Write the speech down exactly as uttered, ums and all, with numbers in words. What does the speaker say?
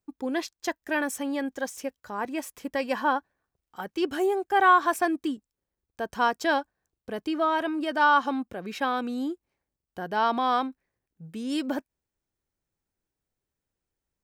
पुनश्चक्रणसंयन्त्रस्य कार्यस्थितयः अतिभयङ्कराः सन्ति, तथा च प्रतिवारं यदाहं प्रविशामि तदा मां बीभत्सम्।